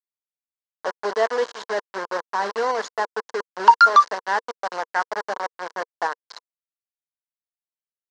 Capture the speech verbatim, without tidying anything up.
El poder legislatiu d'Ohio està constituït pel Senat i per la Cambra de Representants.